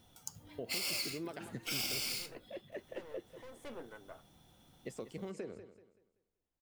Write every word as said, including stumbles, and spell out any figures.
お、本質分任せです。でも基本セブンなんだ。え、そう、基本セブン。